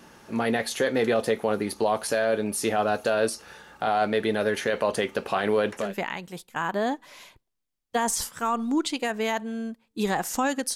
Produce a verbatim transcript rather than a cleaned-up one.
my next trip, maybe I'll take one of these blocks out and see how that does. Uh, maybe another trip, I'll take the Pinewood. But sind wir eigentlich gerade, dass Frauen mutiger werden, ihre Erfolge zu